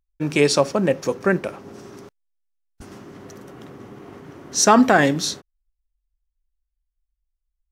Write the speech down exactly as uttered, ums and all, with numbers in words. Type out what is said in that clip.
in case of a network printer. Sometimes